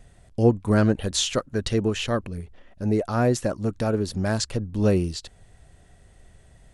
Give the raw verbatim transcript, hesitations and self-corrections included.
Old Grammont had struck the table sharply, and the eyes that looked out of his mask had blazed.